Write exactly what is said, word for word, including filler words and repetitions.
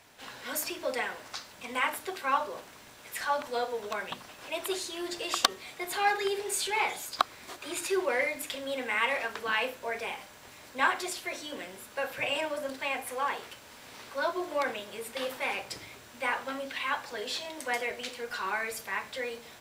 Most people don't, and that's the problem. It's called global warming, and it's a huge issue that's hardly even stressed. These two words can mean a matter of life or death, not just for humans, but for animals and plants alike. Global warming is the effect that when we put out pollution, whether it be through cars, factory,